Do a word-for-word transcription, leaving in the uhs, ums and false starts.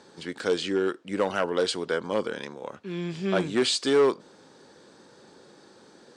because you're you don't have a relationship with that mother anymore. Mm-hmm. Like you're still